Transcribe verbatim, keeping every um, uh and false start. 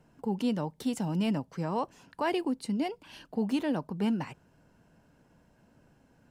고기 넣기 전에 넣고요. 꽈리고추는 고기를 넣고 맨 마지막에